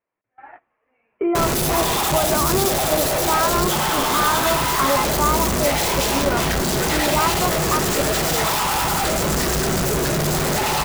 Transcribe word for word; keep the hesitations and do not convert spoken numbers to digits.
Los espolones estaban fijados a la cara exterior, mirando hacia el cielo.